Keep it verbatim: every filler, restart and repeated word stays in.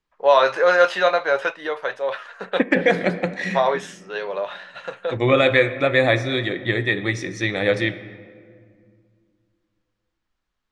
哇，要要去到那边特地要拍照，妈会死诶，我了。不过那边那边还是有有一点危险性的，要去